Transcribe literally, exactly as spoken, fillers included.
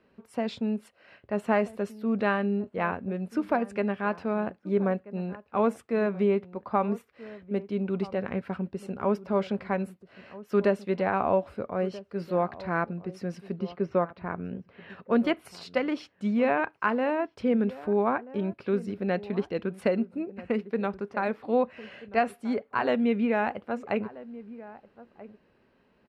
Sessions. Das heißt, dass du dann ja mit dem Zufallsgenerator jemanden ausgewählt bekommst, mit dem du dich dann einfach ein bisschen austauschen kannst, so dass wir da auch für euch gesorgt haben, beziehungsweise für dich gesorgt haben. Und jetzt stelle ich dir alle Themen vor, inklusive natürlich der Dozenten. Ich bin auch total froh, dass die alle mir wieder etwas eingebracht